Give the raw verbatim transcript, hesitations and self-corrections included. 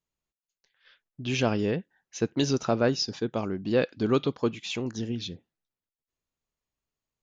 Dujarier, cette mise au travail se fait par le biais de l'autoproduction dirigée.